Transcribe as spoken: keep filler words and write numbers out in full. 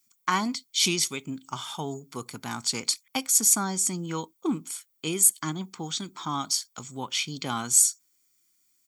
And she's written a whole book about it. Exercising your oomph is an important part of what she does.